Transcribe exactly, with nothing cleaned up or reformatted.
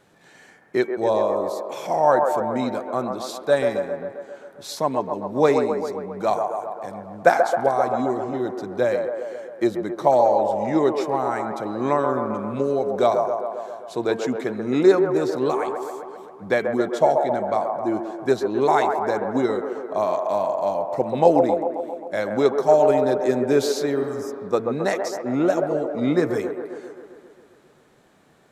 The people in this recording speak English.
It was hard for me to understand some of the ways of God. And that's why you're here today, is because you're trying to learn more of God so that you can live this life that we're talking about, the, this life that we're uh, uh, uh, promoting, and we're calling it in this series, the next level living.